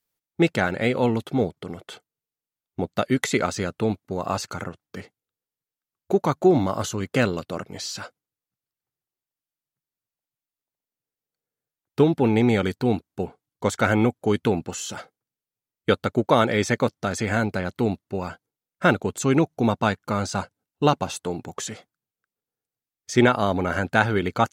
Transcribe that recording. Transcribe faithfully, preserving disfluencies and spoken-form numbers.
Mikään ei ollut muuttunut, mutta yksi asia tumppua askarrutti. Kuka kumma asui kellotornissa? Tumpun nimi oli Tumppu, koska hän nukkui tumpussa. Jotta kukaan ei sekoittaisi häntä ja Tumppua, hän kutsui nukkumapaikkaansa Lapastumpuksi. Sinä aamuna hän tähyili